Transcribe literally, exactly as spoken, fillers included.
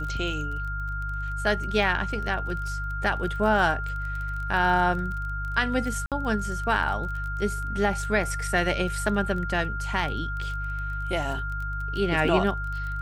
seventeen. So yeah, I think that would that would work. Um, and with the small ones as well, there's less risk, so that if some of them don't take, yeah, you know, not, you're not